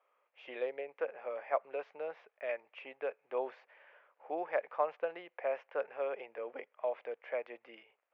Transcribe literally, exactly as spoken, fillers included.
She lamented her helplessness and chided those who had constantly pestered her in the wake of the tragedy.